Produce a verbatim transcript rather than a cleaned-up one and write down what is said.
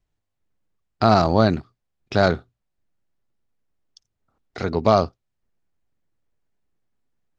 Ah, bueno, claro, recopado.